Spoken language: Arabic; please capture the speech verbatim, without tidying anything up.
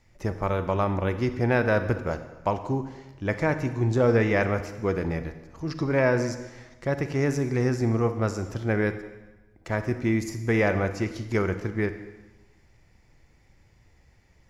تێپەڕێت بەڵام ڕێگەی پێنادا بتبات بەڵکو لە کاتی گونجاودا یارمەتیت بۆ دەنێرێت. خوشک و برای عزیز، کاتێک کە هێزێک لە هێزی مرۆڤ مەزنتر نەبێت، کاتێک پێویستیت بە یارمەتیەکی گەورەتر بێت،